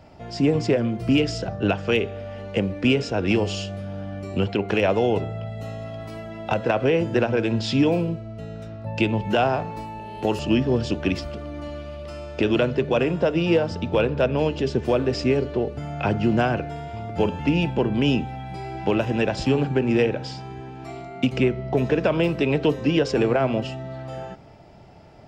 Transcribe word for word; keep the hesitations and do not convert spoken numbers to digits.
Ciencia empieza la fe, empieza Dios, nuestro Creador, a través de la redención que nos da por su Hijo Jesucristo, que durante cuarenta días y cuarenta noches se fue al desierto a ayunar por ti y por mí, por las generaciones venideras, y que concretamente en estos días celebramos